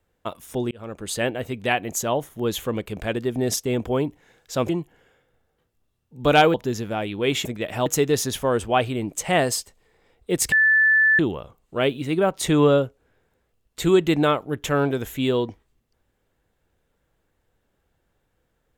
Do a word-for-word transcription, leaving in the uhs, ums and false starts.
uh, fully one hundred percent. I think that in itself was, from a competitiveness standpoint, something. But I would his evaluation. I think that helped. I'd say this as far as why he didn't test. It's Tua, right? You think about Tua. Tua did not return to the field